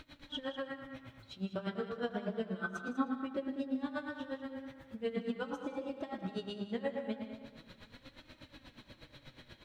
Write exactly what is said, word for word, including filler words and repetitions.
suivre notre règlement, six ans plus de ménage, le divorce est établi, ne le mettez